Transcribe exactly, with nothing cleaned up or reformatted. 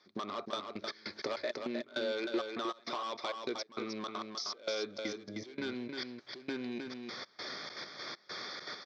Man hat, man hat drei, drei äh, Lacknamen verarbeitet, man, man hat äh, die, die dünnen, dünnen